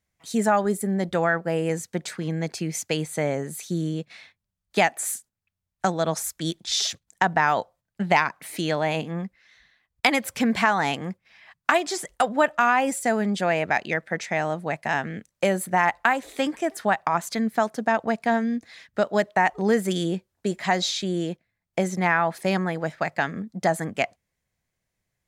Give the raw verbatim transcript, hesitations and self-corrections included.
He's always in the doorways between the two spaces. He gets a little speech about that feeling, and it's compelling. I just, what I so enjoy about your portrayal of Wickham is that I think it's what Austen felt about Wickham, but what that Lizzie, because she is now family with Wickham, doesn't get.